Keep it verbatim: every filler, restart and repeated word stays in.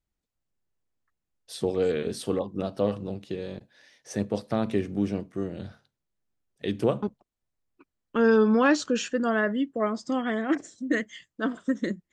sur, euh, sur l'ordinateur. Donc, euh, c'est important que je bouge un peu, hein. Et toi? Euh, moi, ce que je fais dans la vie, pour l'instant, rien. Non.